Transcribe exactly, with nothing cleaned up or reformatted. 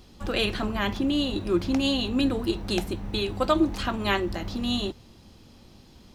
ตัวเองทำงานที่นี่อยู่ที่นี่ไม่รู้อีกกี่สิบปีก็ต้องทำงานแต่ที่นี่